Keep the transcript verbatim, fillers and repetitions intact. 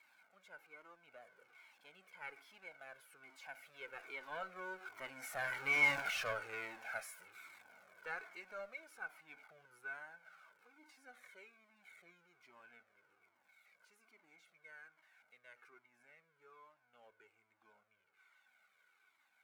اون چفیه رو میبنده. یعنی ترکیب مرسوم چفیه و اقال رو در این صحنه شاهد هستیم. در ادامه صفحه پانزده ما یه چیز خیلی خیلی جالب میبینیم، چیزی که بهش میگن اناکرونیزم یا نابهنگامی.